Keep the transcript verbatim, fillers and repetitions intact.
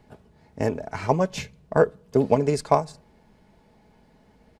And how much are one of these cost?